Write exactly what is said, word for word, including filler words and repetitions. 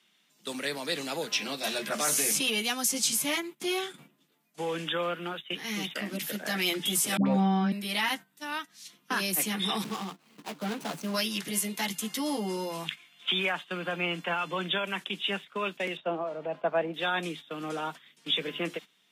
Dovremmo avere una voce, no? Dall'altra parte. Sì, vediamo se ci sente. Buongiorno, sì. Ecco, sento, perfettamente, eh. siamo in diretta ah, e ecco. siamo... Ecco, non so, se vuoi presentarti tu... Sì, assolutamente. Buongiorno a chi ci ascolta, io sono Roberta Parigiani, sono la vicepresidente